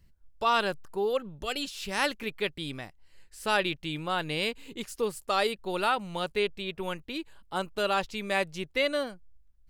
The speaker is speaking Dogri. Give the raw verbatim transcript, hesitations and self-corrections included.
भारत कोल बड़ी शैल क्रिकट टीम ऐ। साढ़ी टीमा ने इक सौ सताई कोला मते टी ट्वेंटी अंतर-राश्ट्री मैच जित्ते न।